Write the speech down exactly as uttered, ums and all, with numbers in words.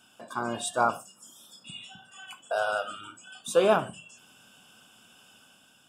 that kind of stuff. Um, so yeah.